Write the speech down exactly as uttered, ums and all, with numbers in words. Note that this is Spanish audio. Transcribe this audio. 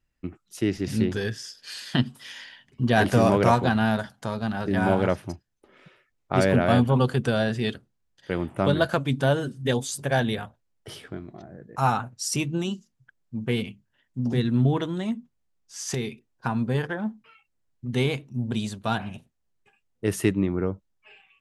Sí, sí, sí. Entonces, ya El te va, te va a sismógrafo. ganar, te va a ganar. Ya, Sismógrafo. A ver, a discúlpame ver, por lo que te voy a decir. ¿Cuál es la pregúntame. capital de Australia? Hijo de madre. A, Sydney. B, Melbourne. C, Canberra. D, Brisbane. Es Sydney, bro.